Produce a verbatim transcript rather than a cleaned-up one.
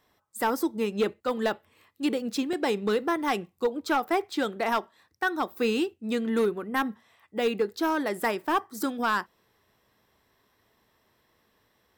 Giáo dục nghề nghiệp công lập, Nghị định chín mươi bảy mới ban hành cũng cho phép trường đại học tăng học phí nhưng lùi một năm. Đây được cho là giải pháp dung hòa